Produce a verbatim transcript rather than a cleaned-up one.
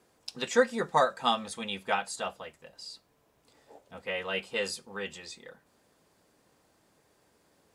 The trickier part comes when you've got stuff like this. Okay, like his ridges here.